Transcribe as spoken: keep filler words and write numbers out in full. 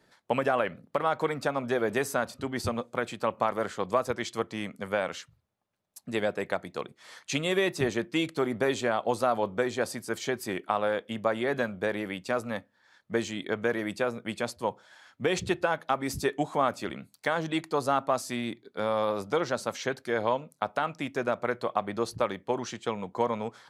Poďme ďalej. prvá Korinťanom deväť desať, tu by som prečítal pár veršov. dvadsiaty štvrtý verš deviatej kapitoly. Či neviete, že tí, ktorí bežia o závod, bežia síce všetci, ale iba jeden berie víťazne, beží, berie víťaz, víťazstvo. Bežte tak, aby ste uchvátili. Každý, kto zápasí, e, zdrža sa všetkého a tamtí teda preto, aby dostali porušiteľnú korunu,